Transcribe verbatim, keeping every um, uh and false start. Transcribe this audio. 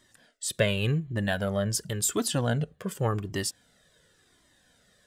Spain, the Netherlands, and Switzerland performed this.